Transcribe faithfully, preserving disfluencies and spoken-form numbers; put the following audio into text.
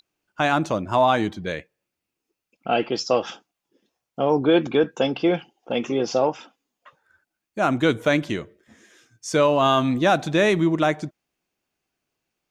Hi, Anton. How are you today? Hi, Christoph. Oh, good, good. Thank you. Thank you yourself. Yeah, I'm good. Thank you. So, um, yeah, today we would like to